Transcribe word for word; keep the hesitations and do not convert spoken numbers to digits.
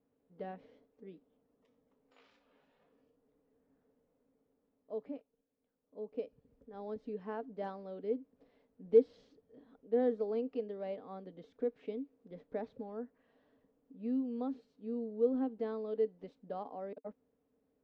dash three. Okay, okay. Now once you have downloaded this, there's a link in the right on the description. Just press more. You must, you will have downloaded this .rar